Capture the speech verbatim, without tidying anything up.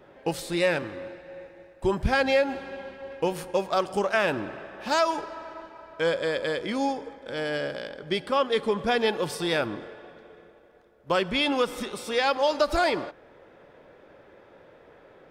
of Siyam, companion of, of Al-Quran. How uh, uh, you uh, become a companion of Siyam? By being with Siyam all the time.